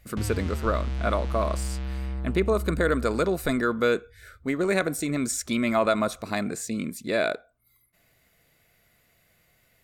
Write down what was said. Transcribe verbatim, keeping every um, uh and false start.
from sitting the throne at all costs. And people have compared him to Littlefinger, but we really haven't seen him scheming all that much behind the scenes yet.